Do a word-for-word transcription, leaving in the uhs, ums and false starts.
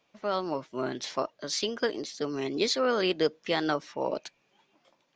There are several movements for a single instrument, usually the pianoforte.